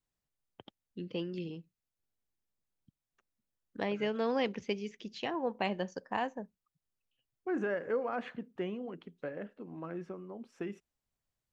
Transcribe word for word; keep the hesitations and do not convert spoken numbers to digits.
Entendi. Mas eu não lembro. Você disse que tinha algum perto da sua casa? Pois é, eu acho que tem um aqui perto, mas eu não sei